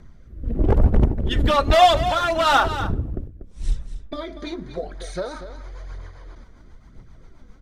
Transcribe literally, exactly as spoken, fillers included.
You've got no power! Might be what, sir?